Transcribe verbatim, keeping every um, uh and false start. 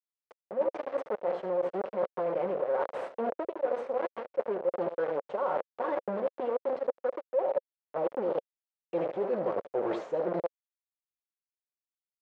Mental health professionals you can't find anywhere else, including those who aren't actively looking for a new job, but might be open to the perfect role, like me. In a given month, over seventy